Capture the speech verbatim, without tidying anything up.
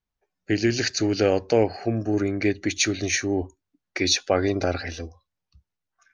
Бэлэглэх зүйлээ одоо хүн бүр ингээд бичүүлнэ шүү гэж багийн дарга хэлэв.